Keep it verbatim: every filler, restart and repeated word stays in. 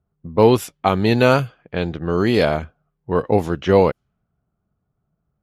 Both Amina and Maria were overjoyed.